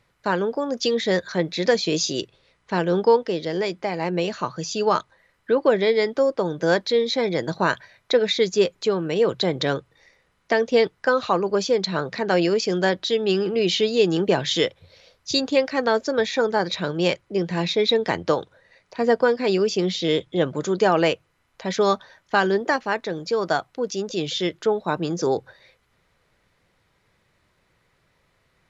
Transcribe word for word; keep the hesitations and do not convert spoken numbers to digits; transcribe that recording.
法轮功的精神很值得学习，法轮功给人类带来美好和希望。如果人人都懂得真善忍的话，这个世界就没有战争。当天刚好路过现场，看到游行的知名律师叶宁表示，今天看到这么盛大的场面，令他深深感动。他在观看游行时忍不住掉泪。他说，法轮大法拯救的不仅仅是中华民族，